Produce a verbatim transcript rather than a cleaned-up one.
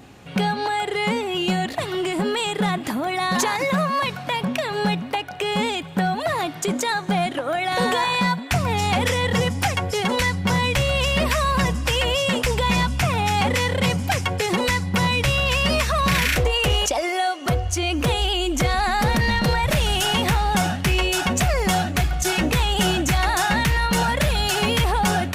कमर यो रंग मेरा धोला, चलो मटक मटक तो मच जावे रोला। गया पैर रिपट में पड़ी होती, गया पैर रिपट में पड़ी होती। चलो बच गई जान मरी होती, चलो बच गई जान मरी होती।